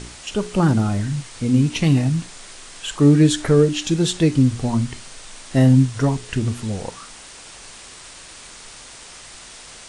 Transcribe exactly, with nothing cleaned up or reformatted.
just a flat iron in each hand, screwed his courage to the sticking point, and dropped to the floor.